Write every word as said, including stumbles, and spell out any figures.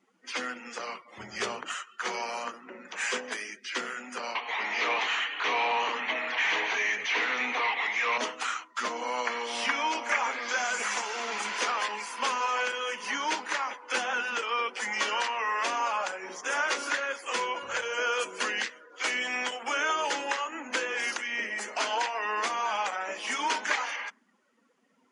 Turns up when you're gone. They turned up when you're gone. They turned up when you're gone. You got that hometown smile. You got that look in your eyes that says, oh, everything will one day be alright. You got